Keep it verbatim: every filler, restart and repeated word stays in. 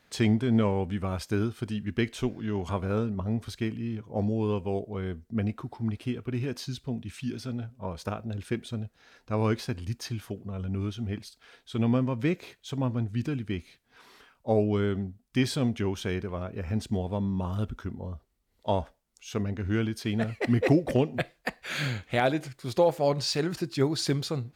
tænkte, når vi var afsted, fordi vi begge to jo har været i mange forskellige områder, hvor øh, man ikke kunne kommunikere på det her tidspunkt i firserne og starten af halvfemserne. Der var jo ikke satellittelefoner eller noget som helst. Så når man var væk, så var man vitterlig væk. Og øh, det, som Joe sagde, det var, at ja, hans mor var meget bekymret. Og som man kan høre lidt senere, med god grund. Herligt. Du står foran selveste Joe Simpson,